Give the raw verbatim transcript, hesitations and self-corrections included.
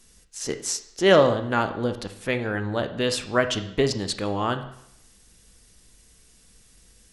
Sit still and not lift a finger and let this wretched business go on.